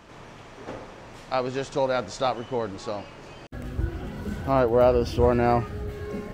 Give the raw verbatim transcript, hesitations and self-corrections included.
I was just told I had to stop recording, so. All right, we're out of the store now.